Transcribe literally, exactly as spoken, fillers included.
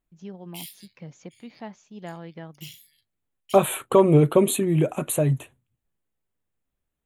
Dit romantique, c'est plus facile à regarder. Ah, comme, comme celui, le Upside.